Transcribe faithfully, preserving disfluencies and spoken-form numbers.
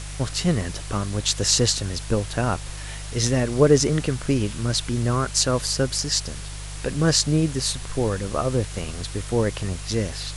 or tenet upon which the system is built up is that what is incomplete must be not self-subsistent, but must need the support of other things before it can exist.